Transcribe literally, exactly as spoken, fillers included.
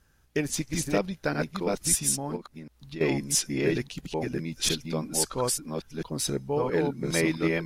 El ciclista británico Simon Yates del equipo de Mitchelton Scott conservó el Maillot